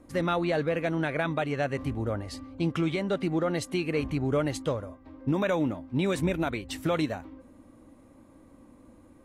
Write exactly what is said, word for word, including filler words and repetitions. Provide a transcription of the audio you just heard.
de Maui albergan una gran variedad de tiburones, incluyendo tiburones tigre y tiburones toro. Número uno. New Smyrna Beach, Florida.